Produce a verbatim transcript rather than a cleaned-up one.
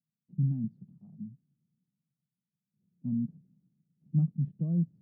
hineinzutragen. Und es macht mich stolz,